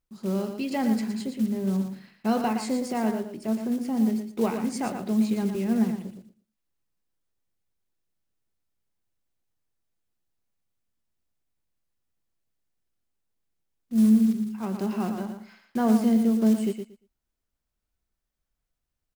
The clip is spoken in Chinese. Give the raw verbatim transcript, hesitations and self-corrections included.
和 B 站的长视频内容，然后把剩下的比较分散的短小的东西让别人来做。嗯，好的好的，那我现在就跟学